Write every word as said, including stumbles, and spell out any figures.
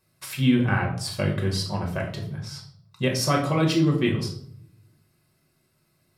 Few ads focus on effectiveness. Yet psychology reveals